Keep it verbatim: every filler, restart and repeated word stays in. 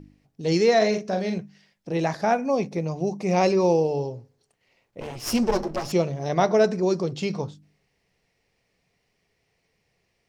La idea es también relajarnos y que nos busques algo eh, sin preocupaciones. Además, acordate que voy con chicos.